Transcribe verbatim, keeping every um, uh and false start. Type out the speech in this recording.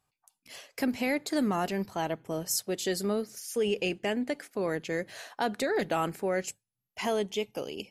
Compared to the modern platypus, which is mostly a benthic forager, Obdurodon foraged pelagically.